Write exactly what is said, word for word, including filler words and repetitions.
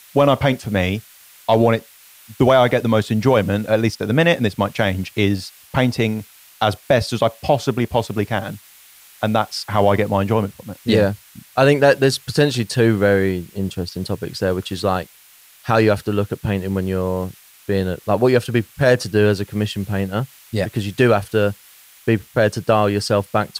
when I paint for me, I want it, the way I get the most enjoyment, at least at the minute, and this might change, is painting as best as I possibly, possibly can. And that's how I get my enjoyment from it. Yeah. yeah. I think that there's potentially two very interesting topics there, which is like how you have to look at painting when you're being a, like what you have to be prepared to do as a commission painter. Yeah. Because you do have to be prepared to dial yourself back to